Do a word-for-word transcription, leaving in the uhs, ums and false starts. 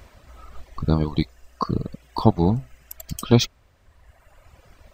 그 다음에 우리 그 커브 클래식